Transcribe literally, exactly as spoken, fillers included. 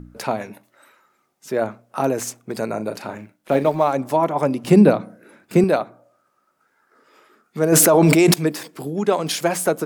teilen. Dass wir alles miteinander teilen. Vielleicht nochmal ein Wort auch an die Kinder. Kinder, wenn es darum geht, mit Bruder und Schwester zu